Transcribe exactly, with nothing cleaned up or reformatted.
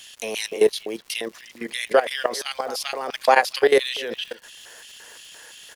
And it's week ten preview games right here on Sideline to Sideline, the Class three edition.